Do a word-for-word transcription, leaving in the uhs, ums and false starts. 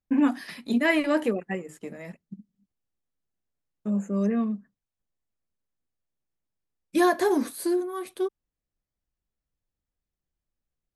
まあ、いないわけはないですけどね。そうそう、でも、いや、多分普通の人